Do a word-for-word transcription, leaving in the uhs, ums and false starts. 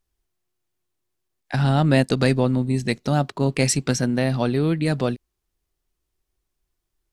हाँ, मैं तो भाई बहुत मूवीज देखता हूँ। आपको कैसी पसंद है, हॉलीवुड या बॉलीवुड?